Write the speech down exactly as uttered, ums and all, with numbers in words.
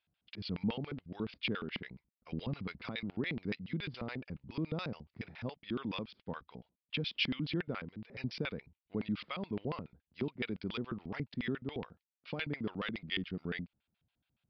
'Tis a moment worth cherishing. A one-of-a-kind ring that you design at Blue Nile can help your love sparkle. Just choose your diamond and setting. When you've found the one, you'll get it delivered right to your door. Finding the right engagement ring